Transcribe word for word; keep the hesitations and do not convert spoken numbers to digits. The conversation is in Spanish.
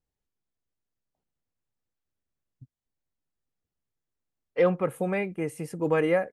Es un perfume que sí se ocuparía,